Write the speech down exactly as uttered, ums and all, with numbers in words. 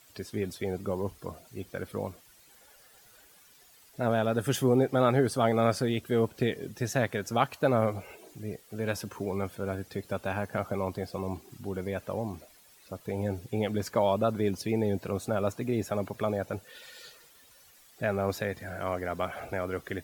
tills vildsvinet gav upp och gick därifrån. När han väl hade försvunnit mellan husvagnarna så gick vi upp till, till säkerhetsvakterna vid, vid receptionen för att vi tyckte att det här kanske är någonting som de borde veta om. Så att ingen, ingen blir skadad. Vildsvin är ju inte de snällaste grisarna på planeten. Det enda de säger till ja grabbar, när jag har druckit lite